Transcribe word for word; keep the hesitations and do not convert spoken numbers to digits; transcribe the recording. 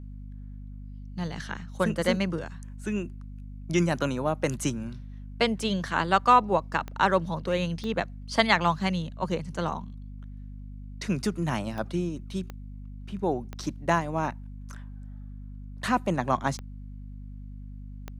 นั่นแหละค่ะคนจะได้ไม่เบื่อซึ่งยืนยันตรงนี้ว่าเป็นจริงเป็นจริงค่ะแล้วก็บวกกับอารมณ์ของตัวเองที่แบบฉันอยากลองแค่นี้โอเคฉันจะลองถึงจุดไหนครับที่ที่พี่โบคิดได้ว่าถ้าเป็นนักร้องอาชีพ